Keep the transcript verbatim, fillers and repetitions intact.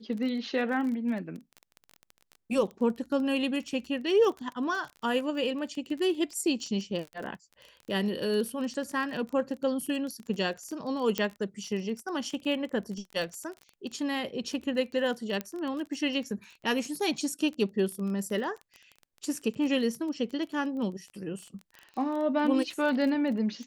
çekirdeği işe yarar mı bilmedim. Yok, portakalın öyle bir çekirdeği yok ama ayva ve elma çekirdeği hepsi için işe yarar. Yani e, sonuçta sen e, portakalın suyunu sıkacaksın, onu ocakta pişireceksin ama şekerini katacaksın, içine e, çekirdekleri atacaksın ve onu pişireceksin. Yani düşünsene, cheesecake yapıyorsun mesela. Cheesecake'in jölesini bu şekilde kendin oluşturuyorsun. Aa ben Bunu hiç böyle denemedim.